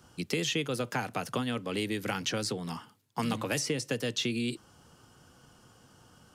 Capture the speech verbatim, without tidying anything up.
A térség az a Kárpát-kanyarban lévő Vrancsa zóna. Annak a veszélyeztetettségi